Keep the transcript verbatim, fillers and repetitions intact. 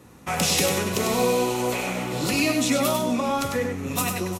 Sheldon Rowe, Liam, Joe, Margaret, Michael.